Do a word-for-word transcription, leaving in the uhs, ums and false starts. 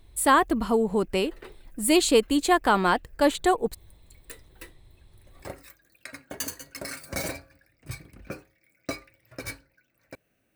सात भाऊ होते, जे शेतीच्या कामात कष्ट उपसत.